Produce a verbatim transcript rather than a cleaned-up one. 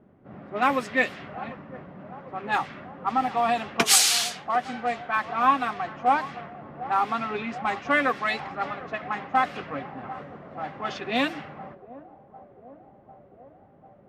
So that was good, right? So now, I'm gonna go ahead and put my parking brake back on on my truck. Now I'm gonna release my trailer brake because I'm gonna check my tractor brake now. So I push it in.